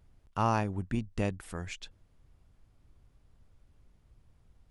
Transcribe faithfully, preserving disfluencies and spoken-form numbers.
I would be dead first.